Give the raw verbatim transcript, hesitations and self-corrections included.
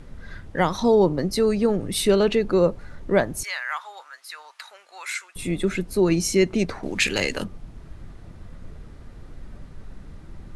然后我们就用学了这个软件，然后我们就通过数据就是做一些地图之类的。